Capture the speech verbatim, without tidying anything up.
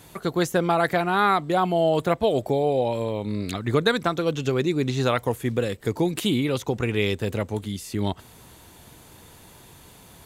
Questo è Maracanã, abbiamo tra poco, um, ricordiamo intanto che oggi è giovedì, quindi ci sarà coffee break. Con chi lo scoprirete tra pochissimo.